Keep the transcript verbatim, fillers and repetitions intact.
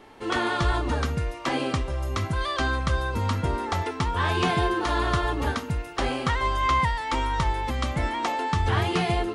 Mama, I, I am Mama, I, I am.